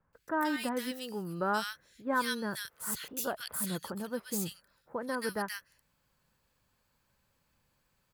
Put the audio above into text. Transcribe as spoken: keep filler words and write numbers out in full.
ꯁ꯭ꯀꯥꯏꯗꯥꯏꯚꯤꯡꯒꯨꯝꯕ ꯌꯥꯝꯅ ꯁꯥꯊꯤꯕ ꯁꯥꯟꯅ ꯈꯣꯠꯅꯕꯁꯤꯡ ꯍꯣꯠꯅꯕꯗ